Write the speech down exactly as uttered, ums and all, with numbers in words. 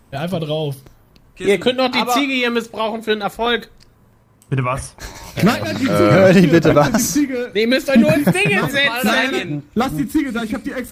Ja, einfach drauf. Kissen. Ihr könnt noch die aber Ziege hier missbrauchen für einen Erfolg. Bitte was? Nein, nein, die Ziege. Äh, bitte was? Die Ziege. Nee, ihr müsst euch nur ins Ding setzen. Lass die Ziege da, ich hab die extra